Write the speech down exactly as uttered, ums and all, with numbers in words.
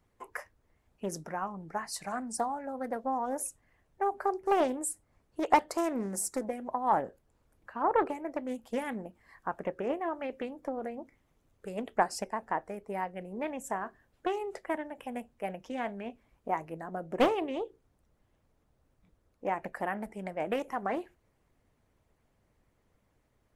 His brown brush runs all over the walls. No complaints. He attends to them all. කවුරු ගැනද මේ කියන්නේ? අපිට පේනවා මේ පින්තූරෙන් පේන්ට් බ්‍රෂ් එකක් අතේ තියාගෙන ඉන්න නිසා පේන්ට් කරන කෙනෙක් ගැන කියන්නේ. එයාගේ නම බ්‍රේනි. එයාට කරන්න තියෙන වැඩේ තමයි